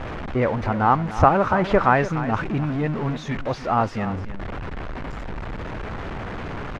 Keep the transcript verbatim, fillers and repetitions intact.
Er unternahm zahlreiche Reisen nach Indien und Südostasien.